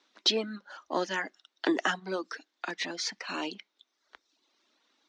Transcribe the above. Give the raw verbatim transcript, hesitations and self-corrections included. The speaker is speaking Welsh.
Dim oedd yn amlwg ar draws y cae.